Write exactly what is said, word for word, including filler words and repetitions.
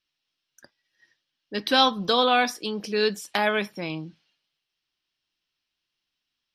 The twelve dollars includes everything.